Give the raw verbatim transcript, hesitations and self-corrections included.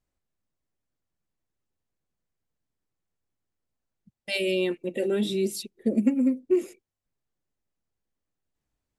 É muita logística.